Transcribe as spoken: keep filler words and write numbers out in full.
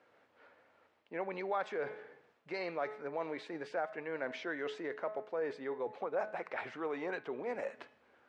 You know, when you watch a game like the one we see this afternoon, I'm sure you'll see a couple plays and you'll go, boy, that, that guy's really in it to win it.